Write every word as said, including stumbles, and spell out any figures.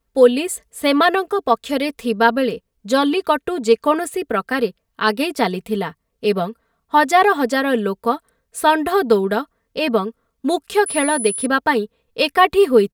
police ସେମାନଙ୍କ ପକ୍ଷରେ ଥିବାବେଳେ ଜଲ୍ଲିକଟ୍ଟୁ ଯେକୌଣସି ପ୍ରକାରେ ଆଗେଇ ଚାଲିଥିଲା ଏବଂ ହଜାର ହଜାର ଲୋକ ଷଣ୍ଢ ଦୌଡ଼ ଏବଂ ମୁଖ୍ୟ ଖେଳ ଦେଖିବା ପାଇଁ ଏକାଠି ହୋଇ